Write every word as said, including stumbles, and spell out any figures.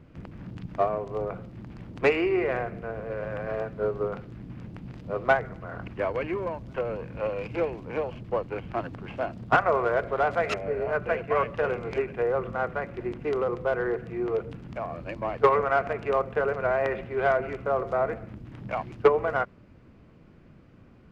of uh, me and, uh, and of, uh, of McNamara. Yeah, well, you won't, uh, uh, he'll, he'll support this one hundred percent. I know that, but I think, if, uh, I think you ought to tell him the details, and I think that he'd feel a little better if you uh, yeah, they might told him, and I think you ought to tell him, and I asked you how you felt about it. Yeah. You told me, and I